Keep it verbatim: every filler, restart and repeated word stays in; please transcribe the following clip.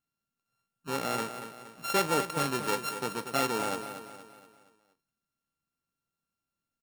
There are several candidates for the title of